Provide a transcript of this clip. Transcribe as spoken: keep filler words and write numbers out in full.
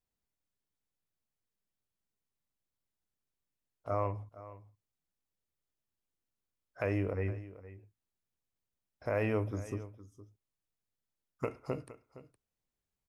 اه. ايوه ايوه. ايوه بالظبط.